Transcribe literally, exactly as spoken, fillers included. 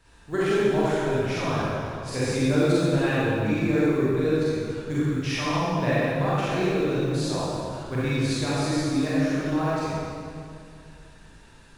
Richard Washington says he knows a man of mediocre ability who can charm men much abler than himself when he discusses electric lighting.